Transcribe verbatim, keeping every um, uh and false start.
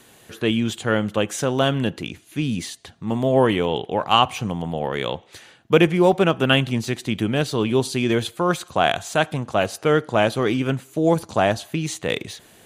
They use terms like solemnity, feast, memorial, or optional memorial. But if you open up the nineteen sixty-two missal, you'll see there's first class, second class, third class, or even fourth class feast days.